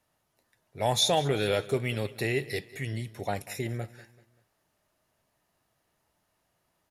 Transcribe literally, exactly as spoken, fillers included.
L'ensemble de la communauté est puni pour un crime.